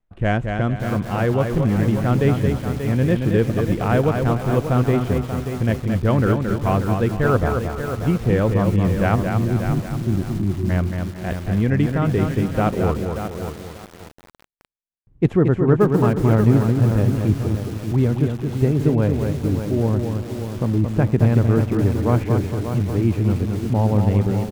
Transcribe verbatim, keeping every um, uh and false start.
Cast comes from Iowa Community Foundation, an initiative of the Iowa Council of Foundations, connecting donors to causes they care about. Details on the endowment at community foundations dot org. It's River to River from I P R News and People. We are just days away from the second anniversary of Russia's invasion of its smaller neighbors.